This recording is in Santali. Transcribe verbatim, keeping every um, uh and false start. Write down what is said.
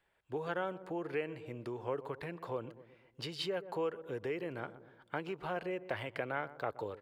ᱵᱩᱦᱟᱨᱟᱱᱯᱩᱨ ᱨᱮᱱ ᱦᱤᱱᱫᱩ ᱦᱚᱲ ᱠᱚᱴᱷᱮᱱ ᱠᱷᱚᱱ ᱡᱤᱡᱤᱭᱟ ᱠᱚᱨ ᱟᱹᱫᱟᱹᱭ ᱨᱮᱱᱟᱜ ᱟᱸᱜᱤᱵᱷᱟᱨ ᱨᱮ ᱛᱟᱦᱮᱸ ᱠᱟᱱᱟ ᱠᱟᱠᱚᱨ᱾